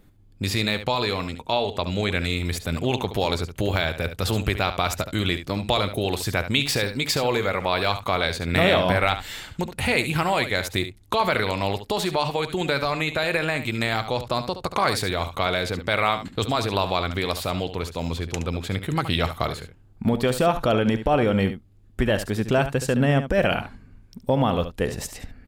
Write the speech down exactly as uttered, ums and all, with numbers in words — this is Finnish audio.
niin siinä ei paljon niin kuin auta muiden ihmisten ulkopuoliset puheet, että sun pitää päästä yli. On paljon kuullut sitä, että miksei, miksei Oliver vaan jahkailee sen Nean no perään. Mutta hei, ihan oikeasti, kaverilla on ollut tosi vahvoja tunteita, on niitä edelleenkin Neaa kohtaan. Totta kai se jahkailee sen perään. Jos mä olisin lavailen villassa ja mulla tulisi tommosia tuntemuksia, niin kyllä mäkin jahkailisin. Mutta jos jahkailee niin paljon, niin pitäisikö sitten lähteä sen Nean perään? Oma-aloitteisesti.